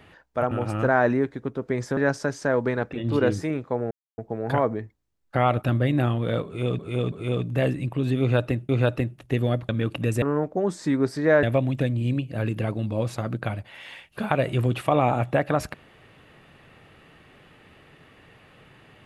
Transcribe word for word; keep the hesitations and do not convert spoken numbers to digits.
para Aham, mostrar ali o que que eu tô pensando. Já sa- saiu bem na pintura entendi. assim, como, como um Ca- hobby? Cara, também não. Eu, eu, eu, eu de- inclusive, eu já tentei, eu já tentei, teve uma época meu que Eu não consigo. Você já. desenhava muito anime, ali Dragon Ball, sabe, cara? Cara, eu vou te falar, até aquelas